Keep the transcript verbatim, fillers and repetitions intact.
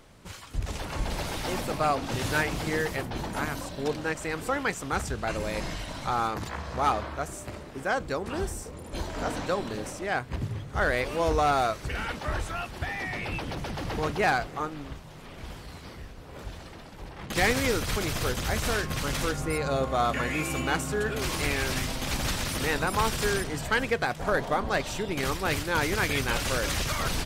It's about midnight here, and I have school the next day. I'm starting my semester, by the way. Um, wow, that's is that a dome miss? That's a dome miss, yeah. All right, well, uh, well, yeah. On January the twenty-first, I start my first day of uh, my new semester, and man, that monster is trying to get that perk, but I'm like shooting him. I'm like, nah, you're not getting that perk.